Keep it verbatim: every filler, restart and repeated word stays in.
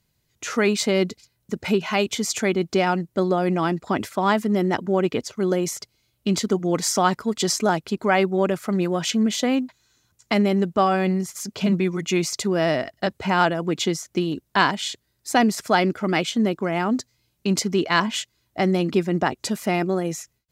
treated, the pH is treated down below nine point five, and then that water gets released into the water cycle, just like your grey water from your washing machine. And then the bones can be reduced to a, a powder, which is the ash. Same as flame cremation, they're ground into the ash and then given back to families.